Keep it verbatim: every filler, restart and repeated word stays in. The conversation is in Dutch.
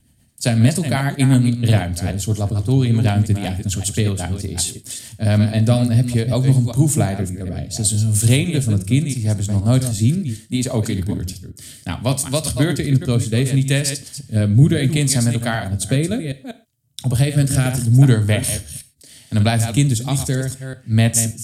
zijn met elkaar in een ruimte, een soort laboratoriumruimte die eigenlijk een soort speelruimte is. Um, en dan heb je ook nog een proefleider die daarbij is. Dat is dus een vreemde van het kind, die hebben ze nog nooit gezien, die is ook in de buurt. Nou, wat, wat gebeurt er in de procedé van die test? Uh, moeder en kind zijn met elkaar aan het spelen. Op een gegeven moment gaat de moeder weg. En dan blijft het kind dus achter met